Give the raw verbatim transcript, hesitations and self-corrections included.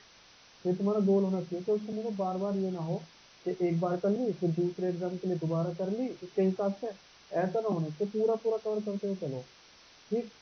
ये तुम्हारा गोल होना चाहिए कि उसको मेरे बार बार ये ना हो कि एक बार कर ली फिर दूसरे एग्जाम के लिए दोबारा कर ली, इसके हिसाब से ऐसा ना होना चाहिए, पूरा पूरा कवर करते हुए चलो। ठीक।